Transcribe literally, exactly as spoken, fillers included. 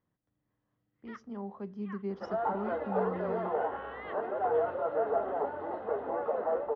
песня уходи дверь закрой у меня